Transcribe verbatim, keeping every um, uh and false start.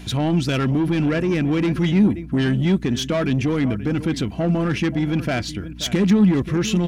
Homes that are move-in ready and waiting for you, where you can start enjoying the benefits of home ownership even faster. Schedule your personal